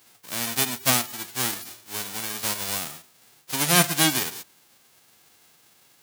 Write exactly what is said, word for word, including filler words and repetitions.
and didn't fight for the truth when, when it was on the line. So we have to do this.